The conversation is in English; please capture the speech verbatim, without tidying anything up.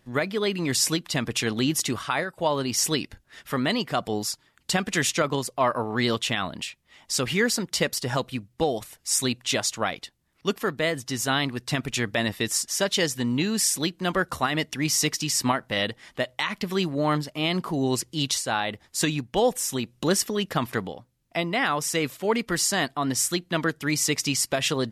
Regulating your sleep temperature leads to higher quality sleep. For many couples, temperature struggles are a real challenge. So here are some tips to help you both sleep just right. Look for beds designed with temperature benefits, such as the new Sleep Number Climate three sixty Smart Bed that actively warms and cools each side so you both sleep blissfully comfortable. And now, save forty percent on the Sleep Number three sixty Special Edition